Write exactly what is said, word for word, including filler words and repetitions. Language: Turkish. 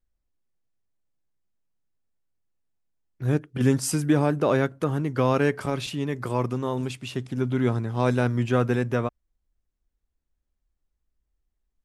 Evet, bilinçsiz bir halde ayakta hani Gare'ye karşı yine gardını almış bir şekilde duruyor. Hani hala mücadele devam.